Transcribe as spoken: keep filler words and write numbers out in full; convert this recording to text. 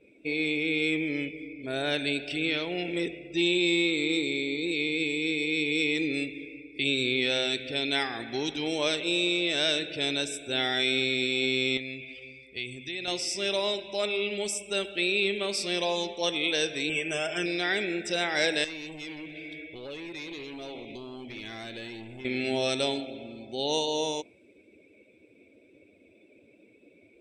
مالك يوم الدين إياك نعبد وإياك نستعين اهدنا الصراط المستقيم صراط الذين أنعمت عليهم غير المغضوب عليهم ولا الضالين.